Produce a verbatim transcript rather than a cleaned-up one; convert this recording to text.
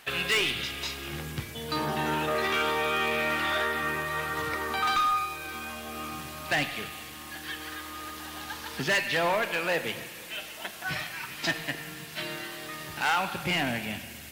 Indeed. Thank you. Is that George or Libby? I want the piano again.